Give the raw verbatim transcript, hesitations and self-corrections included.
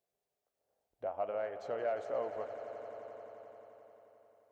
Daar hadden wij het zojuist over.